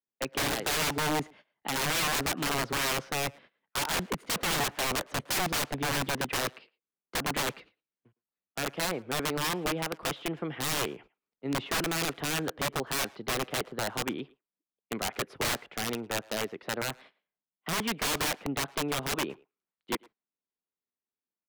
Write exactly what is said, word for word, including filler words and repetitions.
Like Dialogue Wings, and I really love that model as well. So uh, it's definitely my favourite. So thumbs up if you want to do the Drake, double Drake. Okay, moving on, we have a question from Harry. In the short amount of time that people have to dedicate to their hobby, in brackets, work, training, birthdays, et cetera, how do you go about conducting your hobby? Do you